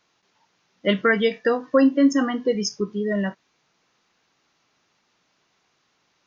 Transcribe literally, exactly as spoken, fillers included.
El proyecto fue intensamente discutido en la comunidad.